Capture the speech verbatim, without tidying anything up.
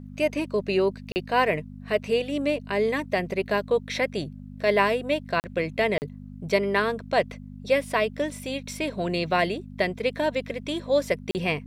अत्यधिक उपयोग के कारण हथेली में अल्ना तंत्रिका को क्षति, कलाई में कार्पल टनल, जननांग पथ या साइकिल सीट से होने वाली तंत्रिका विकृति हो सकती हैं।